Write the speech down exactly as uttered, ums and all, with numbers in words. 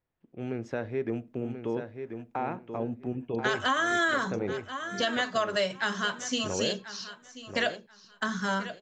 un mensaje de un Un punto mensaje de un A a punto un punto Ah, B. ah, Exactamente. ya me acordé. Ajá, sí, ¿No sí. ves? Creo, ajá.